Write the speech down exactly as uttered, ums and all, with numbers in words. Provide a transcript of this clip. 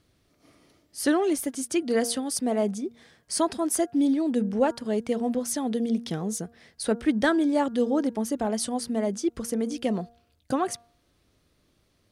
Selon les statistiques de l'assurance maladie, cent trente-sept millions de boîtes auraient été remboursées en deux mille quinze, soit plus d'un milliard d'euros dépensés par l'assurance maladie pour ces médicaments. Comment expliquer